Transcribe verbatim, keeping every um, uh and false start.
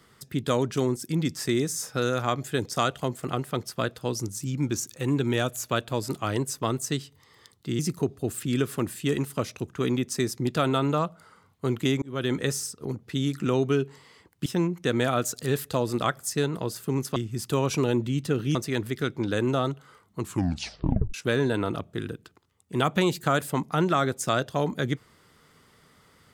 S und P Dow Jones Indizes äh, haben für den Zeitraum von Anfang zweitausendsieben bis Ende März zweitausendeinundzwanzig die Risikoprofile von vier Infrastrukturindizes miteinander und gegenüber dem S und P Global, der mehr als elftausend Aktien aus fünfundzwanzig historischen Rendite zwanzig entwickelten Ländern und fünf Schwellenländern abbildet. In Abhängigkeit vom Anlagezeitraum ergibt